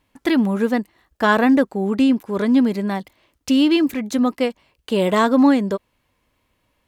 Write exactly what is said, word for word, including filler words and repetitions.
രാത്രി മുഴുവൻ കറണ്ട് കൂടിയും കുറഞ്ഞും ഇരുന്നാൽ ടിവിയും ഫ്രിഡ്ജുമൊക്കെ കേടാകുമോ എന്തോ.